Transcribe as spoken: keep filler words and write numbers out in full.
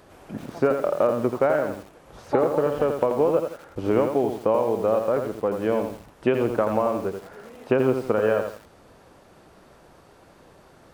Все отдыхаем, все хорошо, погода, живем по уставу, да, также подъем, те же команды, те же строя.